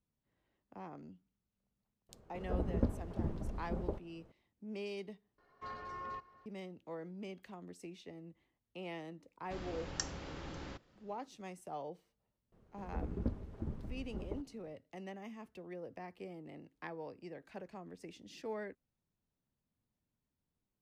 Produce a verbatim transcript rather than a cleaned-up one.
Um, I know that sometimes I will be mid or mid conversation and I will watch myself um, feeding into it, and then I have to reel it back in, and I will either cut a conversation short